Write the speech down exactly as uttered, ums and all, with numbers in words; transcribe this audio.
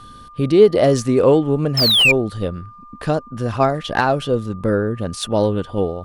He did as the old woman had told him, cut the heart out of the bird and swallowed it whole.